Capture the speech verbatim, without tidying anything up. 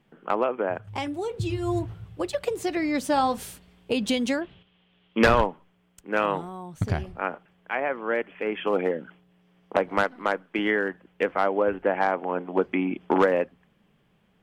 I love that. And would you would you consider yourself a ginger? No, no. Oh, okay. Uh, I have red facial hair. Like my, my beard, if I was to have one, would be red.